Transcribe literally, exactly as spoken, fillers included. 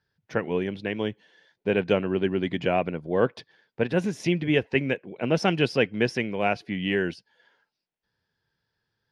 Trent Williams, namely, that have done a really, really good job and have worked. But it doesn't seem to be a thing that, unless I'm just like missing the last few years,